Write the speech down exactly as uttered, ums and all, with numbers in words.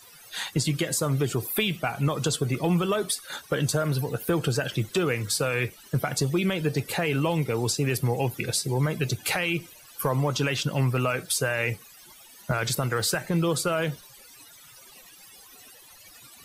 is you get some visual feedback, not just with the envelopes, but in terms of what the filter is actually doing. So in fact, if we make the decay longer, we'll see this more obvious. So we'll make the decay for our modulation envelope, say, uh, just under a second or so.